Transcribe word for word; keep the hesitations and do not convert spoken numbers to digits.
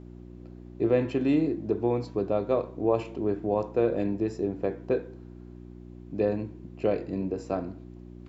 eventually the bones were dug out, washed with water and disinfected, then dried in the sun